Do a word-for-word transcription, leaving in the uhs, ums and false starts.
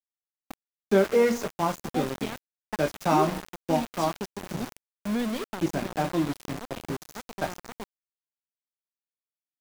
there is a possibility that some walk-talk is an evolution of this spectrum.